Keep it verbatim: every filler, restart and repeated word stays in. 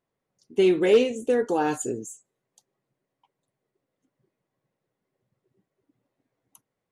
They raise their glasses.